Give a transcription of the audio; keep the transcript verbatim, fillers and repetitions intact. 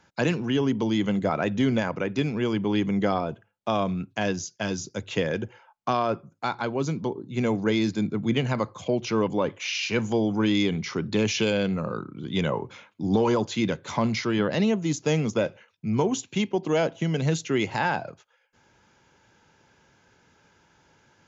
I didn't really believe in God. I do now, but I didn't really believe in God um, as as a kid. Uh, I, I wasn't, you know, raised in, we didn't have a culture of like chivalry and tradition or, you know, loyalty to country or any of these things that most people throughout human history have.